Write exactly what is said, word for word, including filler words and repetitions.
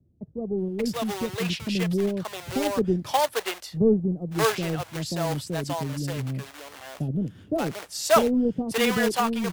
level relationship and becoming more confident, confident version of yourselves. Version of yourselves. That's all I'm going to say because we only have five minutes. So, today we're talking about